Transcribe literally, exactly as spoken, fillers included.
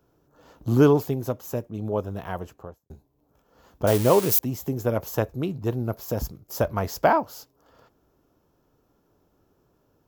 Little things upset me more than the average person. But I noticed these things that upset me didn't upset, upset my spouse.